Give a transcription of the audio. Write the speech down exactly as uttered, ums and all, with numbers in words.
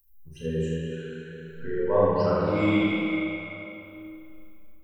Entonces, pero vamos, aquí